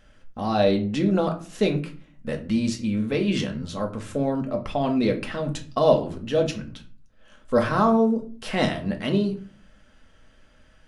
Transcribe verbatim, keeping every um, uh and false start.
I do not think that these evasions are performed upon the account of judgment. For how can any